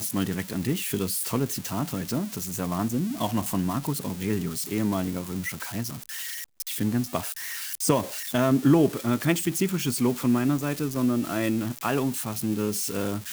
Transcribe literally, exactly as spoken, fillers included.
Erstmal direkt an dich für das tolle Zitat heute. Das ist ja Wahnsinn. Auch noch von Marcus Aurelius, ehemaliger römischer Kaiser. Ich bin ganz baff. So, ähm, Lob. Äh, kein spezifisches Lob von meiner Seite, sondern ein allumfassendes, äh,